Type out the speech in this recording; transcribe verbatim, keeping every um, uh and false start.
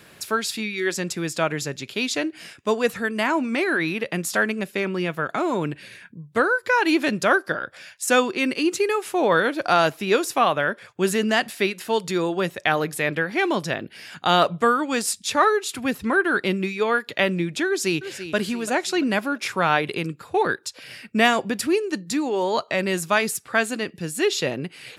first few years into his daughter's education, but with her now married and starting a family of her own, Burr got even darker. So in eighteen oh four, uh, Theo's father was in that fateful duel with Alexander Hamilton. Uh, Burr was charged with murder in New York and New Jersey, but he was actually never tried in court. Now, between the duel and his vice president position,